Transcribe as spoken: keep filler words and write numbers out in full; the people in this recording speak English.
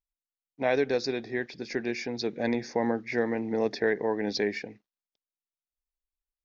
Neither does it adhere to the traditions of any former German military organization.